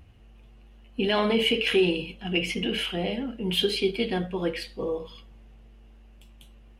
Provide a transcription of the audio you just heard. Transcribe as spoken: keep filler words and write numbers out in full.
Il a en effet créé, avec ses deux frères, une société d'import-export.